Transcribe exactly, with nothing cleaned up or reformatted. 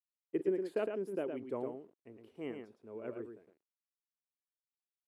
It's an acceptance that we don't and can't know everything.